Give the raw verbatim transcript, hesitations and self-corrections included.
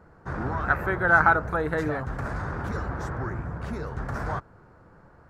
I figured out how to play Halo. Killing spree, kill.